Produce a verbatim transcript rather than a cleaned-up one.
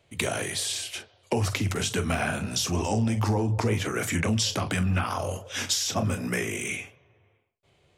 Geist, Oathkeeper's demands will only grow greater if you don't stop him now. Summon me.